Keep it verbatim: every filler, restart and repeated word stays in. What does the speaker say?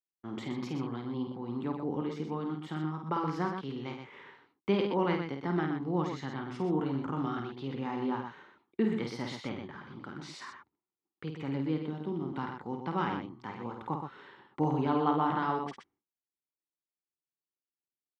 On sen sinulle niin kuin joku olisi voinut sanoa Balzacille. Te olette tämän vuosisadan suurin romaanikirjailija yhdessä Stendhalin kanssa. Pitkälle vietyä tunnon tarkkuutta vain, tajuatko, pohjalla varaukset.